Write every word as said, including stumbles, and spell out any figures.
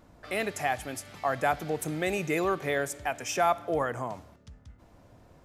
and attachments are adaptable to many daily repairs at the shop or at home.